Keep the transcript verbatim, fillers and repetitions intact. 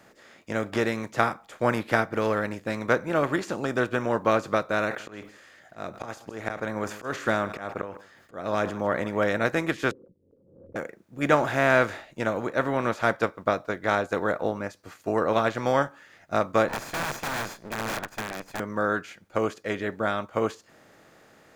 you know, getting top twenty capital or anything. But, you know, recently there's been more buzz about that actually uh, possibly happening with first round capital for Elijah Moore anyway. And I think it's just, we don't have, you know, everyone was hyped up about the guys that were at Ole Miss before Elijah Moore. Uh, but as soon as he has an opportunity to emerge post A J Brown, post